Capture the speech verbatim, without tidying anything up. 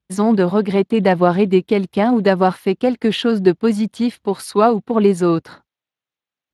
raison de regretter d'avoir aidé quelqu'un ou d'avoir fait quelque chose de positif pour soi ou pour les autres.